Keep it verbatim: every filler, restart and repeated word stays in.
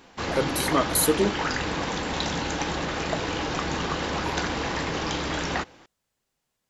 تحب تسمع قصته؟